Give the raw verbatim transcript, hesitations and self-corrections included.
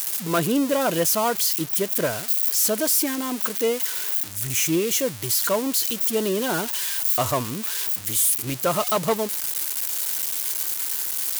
महीन्द्रा रेसार्ट्स् इत्यत्र सदस्यानां कृते विशेषडिस्कौण्ट्स् इत्यनेन अहं विस्मितः अभवम्।